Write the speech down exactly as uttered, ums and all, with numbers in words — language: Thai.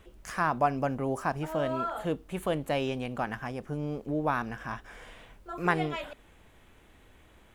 ค่ะบอลบอลรู้ค่ะพี่เฟิร์นคือพี่เฟิร์นใจเย็นๆก่อนนะคะอย่าเพิ่งวู่วามนะคะมัน